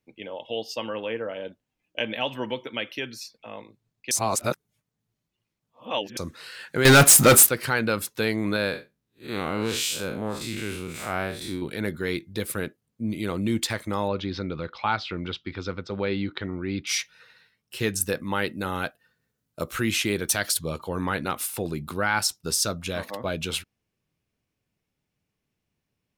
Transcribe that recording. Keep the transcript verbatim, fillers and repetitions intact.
you know, a whole summer later, I had, I had an algebra book that my kids, um, kids awesome. That, oh, awesome. I mean, that's, that's the kind of thing that, you know, I wish that more teachers would try to integrate different, you know, new technologies into their classroom, just because if it's a way you can reach kids that might not appreciate a textbook or might not fully grasp the subject uh-huh. by just